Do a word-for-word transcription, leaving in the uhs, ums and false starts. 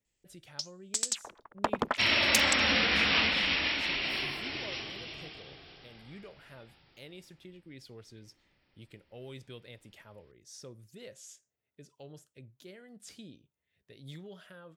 fancy cavalry units need. So if you are in a pickle and you don't have any strategic resources, you can always build anti-cavalries. So this is almost a guarantee that you will have